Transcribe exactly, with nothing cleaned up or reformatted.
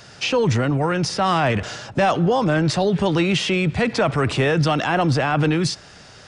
Children were inside. That woman told police she picked up her kids on Adams Avenue.